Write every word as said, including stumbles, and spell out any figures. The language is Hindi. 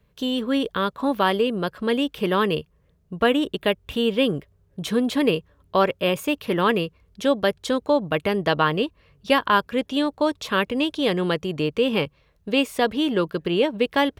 की हुई आँखों वाले मखमली खिलौने, बड़ी इकट्ठी रिंग, झुनझुने और ऐसे खिलौने जो बच्चों को बटन दबाने या आकृतियों को छाँटने की अनुमति देते हैं, वे सभी लोकप्रिय विकल्प